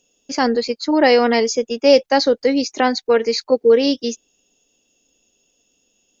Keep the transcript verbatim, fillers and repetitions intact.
Lisandusid suurejoonelised ideed tasuta ühistranspordist kogu riigis